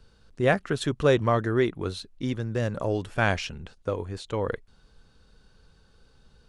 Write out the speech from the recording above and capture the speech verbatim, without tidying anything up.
The actress who played Marguerite was even then old-fashioned, though historic.